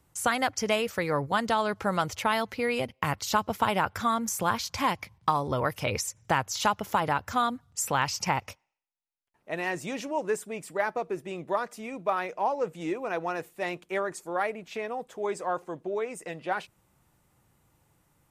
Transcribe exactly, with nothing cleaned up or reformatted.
Sign up today for your one dollar per month trial period at shopify.com slash tech, all lowercase. That's shopify.com slash tech. And as usual, this week's wrap-up is being brought to you by all of you, and I want to thank Eric's Variety Channel, Toys R for Boys, and Josh